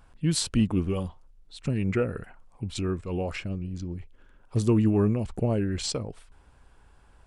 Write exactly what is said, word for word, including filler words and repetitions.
"You speak with a stranger," observed Aloshan easily, "as though you were not quite yourself."